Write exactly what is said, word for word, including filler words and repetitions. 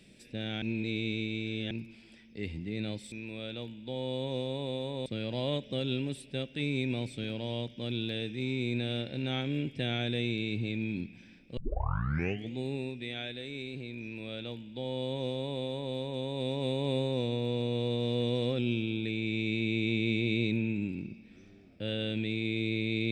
اهدنا الصراط المستقيم صراط الذين أنعمت عليهم مغضوب عليهم ولا الضالين آمين.